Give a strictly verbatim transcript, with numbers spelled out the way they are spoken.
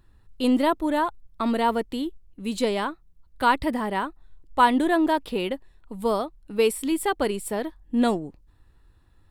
इंद्रापुरा, अमरावती, विजया, काठधारा, पांडुरंगाखेड व वेसलीचा परिसर नऊ.